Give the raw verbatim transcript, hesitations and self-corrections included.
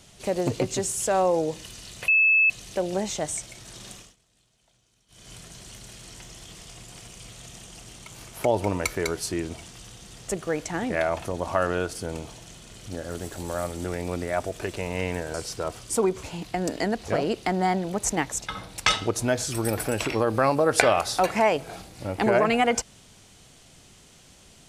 Because it's just so delicious. Fall is one of my favorite seasons. It's a great time. Yeah, with all the harvest and you know, everything coming around in New England, the apple picking and that stuff. So we and, and the plate, yep. And then what's next? What's next is we're going to finish it with our brown butter sauce. Okay. Okay. And we're running out of time.